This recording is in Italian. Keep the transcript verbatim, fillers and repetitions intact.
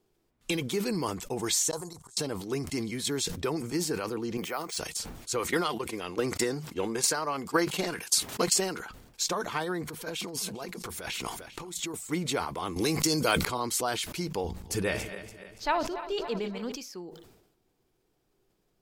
In a given month, over seventy percent of LinkedIn users don't visit other leading job sites. So if you're not looking on LinkedIn, you'll miss out on great candidates like Sandra. Start hiring professionals like a professional. Post your free job on linkedin dot com slash people today. Ciao a tutti e benvenuti su